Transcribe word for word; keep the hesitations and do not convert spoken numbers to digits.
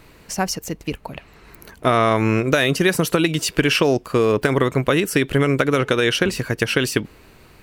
стався цей твір, Коля? Um, да, интересно, что Легити перешел к тембровой композиции примерно тогда же, когда и Шельси, хотя Шельси